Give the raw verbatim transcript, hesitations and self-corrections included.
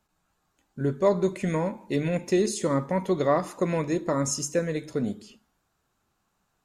Le porte-document est monté sur un pantographe commandé par un système électronique.